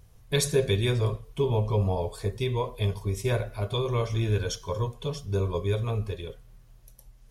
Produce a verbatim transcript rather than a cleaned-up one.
Este período tuvo como objetivo enjuiciar a todos los líderes corruptos del gobierno anterior.